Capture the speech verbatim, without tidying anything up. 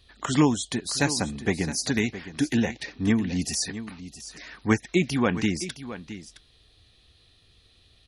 closed session begins today to elect new leadership. With eighty-one days